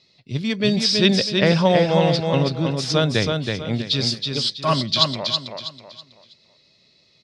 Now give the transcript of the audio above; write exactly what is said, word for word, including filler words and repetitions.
If you've been, if you've been sitting at home, at home on, on a good, on a good Sunday, Sunday and you just, just your stomach just, just, just, just